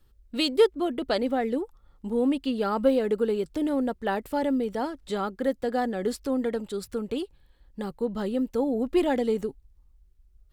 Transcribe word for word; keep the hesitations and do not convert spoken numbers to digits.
విద్యుత్ బోర్డు పనివాళ్ళు భూమికి యాభై అడుగుల ఎత్తున ఉన్న ప్లాట్ఫారం మీద జాగ్రత్తగా నడుస్తూండడం చూస్తుంటే నాకు భయంతో ఊపిరాడలేదు.